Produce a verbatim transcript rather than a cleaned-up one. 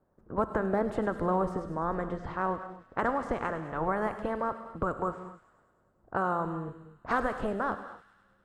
with the mention of Lois's mom and just how, I don't want to say out of nowhere that came up, but with um, how that came up.